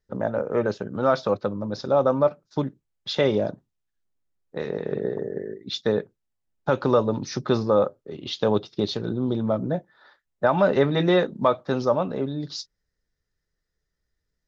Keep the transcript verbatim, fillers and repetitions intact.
Yani öyle söyleyeyim. Üniversite ortamında mesela adamlar full şey yani e, işte takılalım, şu kızla e, işte vakit geçirelim bilmem ne. E ama evliliğe baktığın zaman evlilik